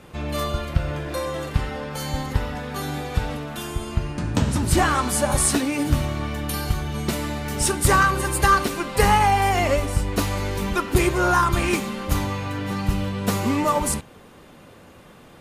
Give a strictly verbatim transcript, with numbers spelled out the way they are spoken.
Sometimes I sleep, sometimes it's not for days. The people I meet always